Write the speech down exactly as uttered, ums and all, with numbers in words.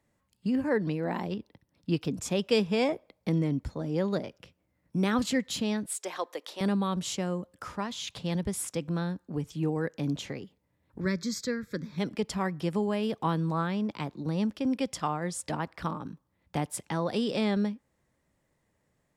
You heard me right. You can take a hit and then play a lick. Now's your chance to help the Canna Mom Show crush cannabis stigma with your entry. Register for the Hemp Guitar giveaway online at lambkin guitars dot com. That's L A M